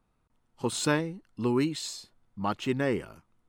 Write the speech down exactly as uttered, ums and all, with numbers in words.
Jose Luis Machinea,